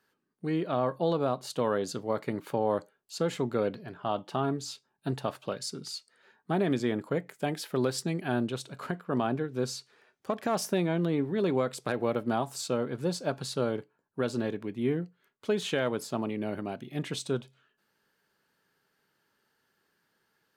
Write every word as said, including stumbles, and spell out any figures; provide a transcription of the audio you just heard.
We are all about stories of working for social good in hard times and tough places. My name is Ian Quick. Thanks for listening, and just a quick reminder, this podcast thing only really works by word of mouth, so if this episode resonated with you, please share with someone you know who might be interested.